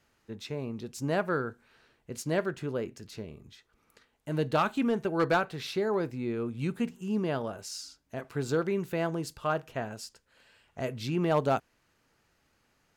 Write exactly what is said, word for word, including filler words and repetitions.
to change. It's never, it's never too late to change. And the document that we're about to share with you, you could email us at preserving families podcast at gmail dot com.